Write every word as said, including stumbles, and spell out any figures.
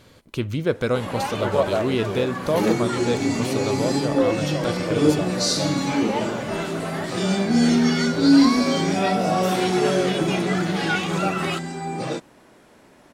che vive però in Costa d'Avorio. Lui è del Togo ma vive in Costa d'Avorio, a una città che credo sia.